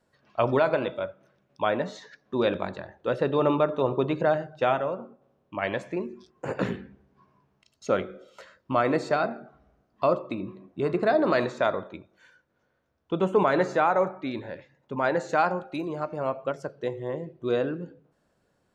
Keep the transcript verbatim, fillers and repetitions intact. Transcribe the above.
अब गुणा करने पर माइनस ट्वेल्व आ जाए। तो ऐसे दो नंबर तो हमको दिख रहा है, चार और माइनस तीन सॉरी माइनस चार और तीन, यह दिख रहा है ना, माइनस चार और तीन। तो दोस्तों माइनस चार और तीन है, तो माइनस चार और तीन यहाँ पे हम आप कर सकते हैं ट्वेल्व